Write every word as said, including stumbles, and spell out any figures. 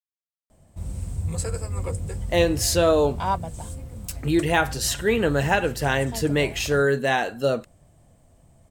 And so you'd have to screen them ahead of time to make sure that the